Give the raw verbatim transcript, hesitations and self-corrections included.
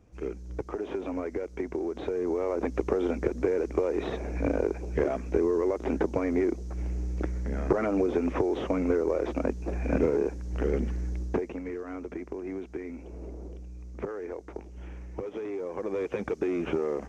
The criticism I got, people would say, well, I think the president got bad advice. Uh, yeah. They were reluctant to blame you. Yeah. Brennan was in full swing there last night. And, Good. Uh, Good. Taking me around to people, he was being very helpful. Was he, uh, what do they think of these uh,